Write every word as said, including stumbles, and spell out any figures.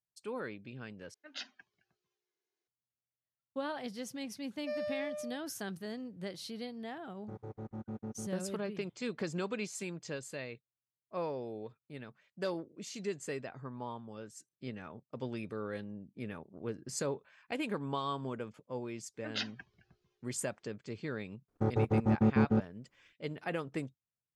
story behind this. Well, it just makes me think the parents know something that she didn't know. So that's what be... I think too, because nobody seemed to say, oh, you know, though she did say that her mom was, you know, a believer and, you know, was so I think her mom would have always been receptive to hearing anything that happened. And I don't think